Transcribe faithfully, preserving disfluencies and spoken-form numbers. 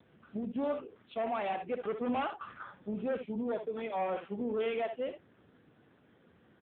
পুজোর সময় আজকে প্রথমা পুজো শুরু শুরু হয়ে গেছে।